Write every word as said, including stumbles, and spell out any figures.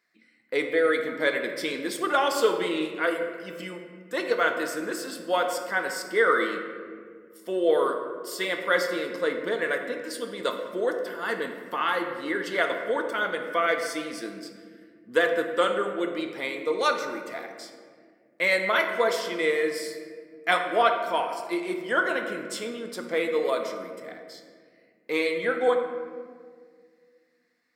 a very competitive team. This would also be, I, if you think about this, and this is what's kind of scary for Sam Presti and Clay Bennett, I think this would be the fourth time in five years, yeah, the fourth time in five seasons that the Thunder would be paying the luxury tax. And my question is, at what cost? If you're going to continue to pay the luxury tax, and you're going...